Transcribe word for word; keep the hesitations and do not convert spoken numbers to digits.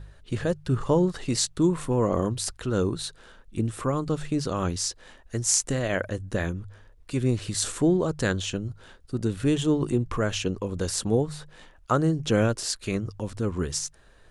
He had to hold his two forearms close in front of his eyes and stare at them, giving his full attention to the visual impression of the smooth, uninjured skin of the wrist.